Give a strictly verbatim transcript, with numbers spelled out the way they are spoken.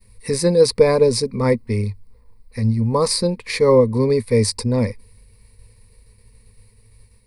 isn't as bad as it might be, and you mustn't show a gloomy face tonight.